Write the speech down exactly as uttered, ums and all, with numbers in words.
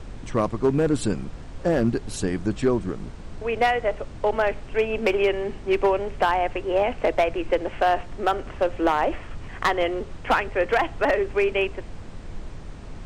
tropical medicine, and Save the Children. We know that almost three million newborns die every year, so babies in the first month of life. And in trying to address those, we need to